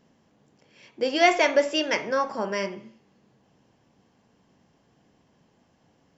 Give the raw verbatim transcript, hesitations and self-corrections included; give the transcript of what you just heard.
the U S embassy made no comment